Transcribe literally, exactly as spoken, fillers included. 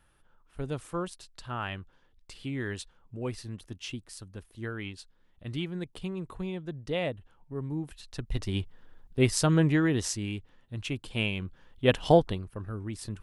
For the first time, tears moistened the cheeks of the Furies, and even the king and queen of the dead were moved to pity. They summoned Eurydice, and she came, yet halting from her recent